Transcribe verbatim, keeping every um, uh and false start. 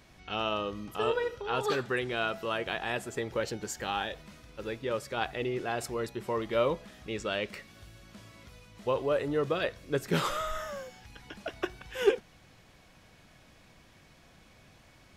Um, I, I was gonna bring up, like, I asked the same question to Scott. I was like, yo, Scott, any last words before we go? And he's like, what, what in your butt? Let's go.